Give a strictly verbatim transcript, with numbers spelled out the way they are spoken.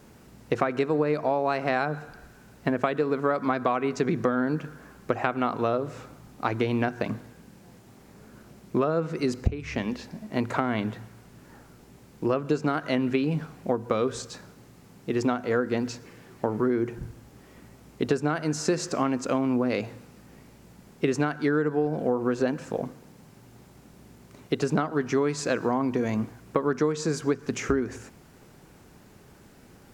If I give away all I have, and if I deliver up my body to be burned, but have not love, I gain nothing. Love is patient and kind. Love does not envy or boast. It is not arrogant or rude. It does not insist on its own way. It is not irritable or resentful. It does not rejoice at wrongdoing, but rejoices with the truth.